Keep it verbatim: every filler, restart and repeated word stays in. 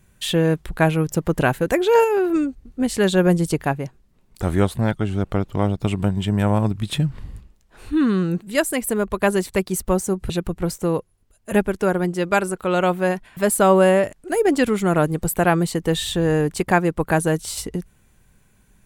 pokażą, co potrafią. Także myślę, że będzie ciekawie. Ta wiosna jakoś w repertuarze też będzie miała odbicie? Hmm, wiosnę chcemy pokazać w taki sposób, że po prostu repertuar będzie bardzo kolorowy, wesoły, no i będzie różnorodnie. Postaramy się też ciekawie pokazać